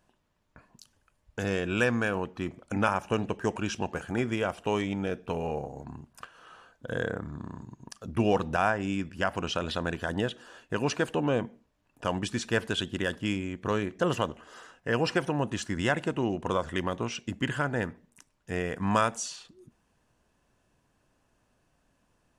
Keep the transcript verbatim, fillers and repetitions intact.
ε, λέμε ότι να, αυτό είναι το πιο κρίσιμο παιχνίδι, αυτό είναι το ε, do or die ή διάφορες άλλες αμερικανιές. Εγώ σκέφτομαι, θα μου πεις τι σκέφτεσαι Κυριακή πρωί, τέλος πάντων, εγώ σκέφτομαι ότι στη διάρκεια του πρωταθλήματος υπήρχαν ε, μάτς